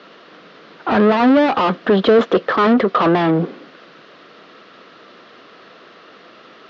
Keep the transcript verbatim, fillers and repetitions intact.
A lawyer of Bridges declined to comment.